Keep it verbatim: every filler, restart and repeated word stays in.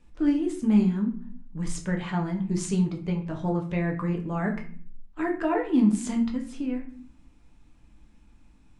"Please, ma'am," whispered Helen, who seemed to think the whole affair a great lark, "our guardian sent us here."